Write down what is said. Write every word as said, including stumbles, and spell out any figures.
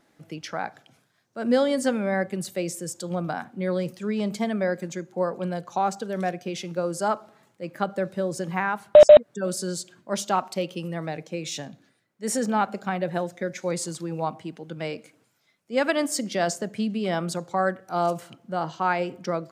with the trek. But millions of Americans face this dilemma. Nearly three in ten Americans report when the cost of their medication goes up, they cut their pills in half, skip doses, or stop taking their medication. This is not the kind of healthcare choices we want people to make. The evidence suggests that P B Ms are part of the high drug